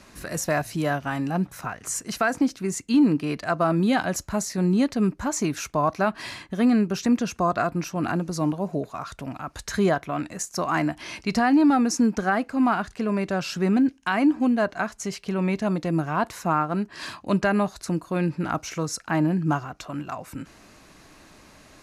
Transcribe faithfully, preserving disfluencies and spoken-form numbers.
S W R vier Rheinland-Pfalz. Ich weiß nicht, wie es Ihnen geht, aber mir als passioniertem Passivsportler ringen bestimmte Sportarten schon eine besondere Hochachtung ab. Triathlon ist so eine. Die Teilnehmer müssen drei Komma acht Kilometer schwimmen, hundertachtzig Kilometer mit dem Rad fahren und dann noch zum krönenden Abschluss einen Marathon laufen.